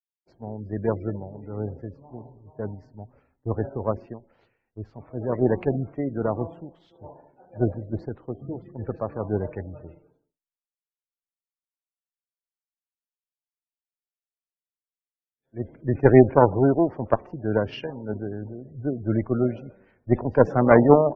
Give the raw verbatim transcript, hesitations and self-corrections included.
d'hébergement, de réflexion, d'établissement, de restauration, et sans préserver la qualité de la ressource, de, de cette ressource, on ne peut pas faire de la qualité. Les, les territoires ruraux font partie de la chaîne de, de, de, de l'écologie. Dès qu'on casse un maillon,